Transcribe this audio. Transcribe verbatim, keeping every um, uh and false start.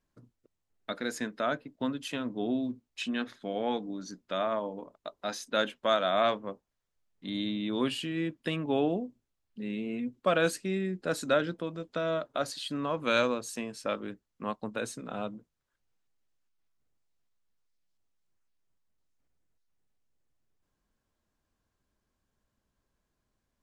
acrescentar que quando tinha gol, tinha fogos e tal, a, a cidade parava. E hoje tem gol e parece que a cidade toda tá assistindo novela, assim, sabe? Não acontece nada.